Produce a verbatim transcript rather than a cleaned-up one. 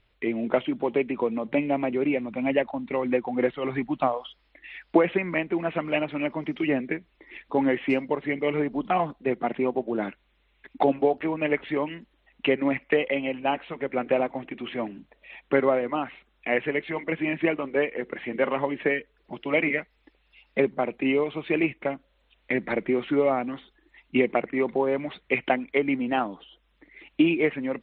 en un caso hipotético, no tenga mayoría, no tenga ya control del Congreso de los Diputados, pues se invente una Asamblea Nacional Constituyente con el cien por ciento de los diputados del Partido Popular. Convoque una elección que no esté en el laxo que plantea la Constitución. Pero además, a esa elección presidencial donde el presidente Rajoy se postularía, el Partido Socialista, el Partido Ciudadanos y el Partido Podemos están eliminados. Y el señor